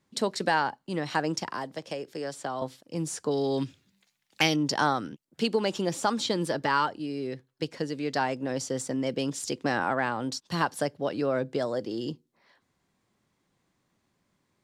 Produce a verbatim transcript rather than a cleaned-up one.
talked about, you know, having to advocate for yourself in school and um, people making assumptions about you because of your diagnosis and there being stigma around perhaps like what your ability